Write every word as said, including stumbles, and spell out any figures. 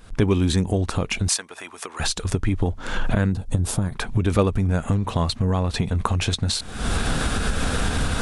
They were losing all touch and sympathy with the rest of the people, and, in fact, were developing their own class morality and consciousness.